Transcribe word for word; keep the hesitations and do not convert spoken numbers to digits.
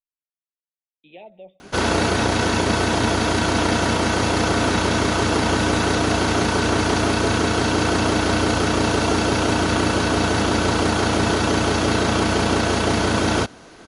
Hi ha dos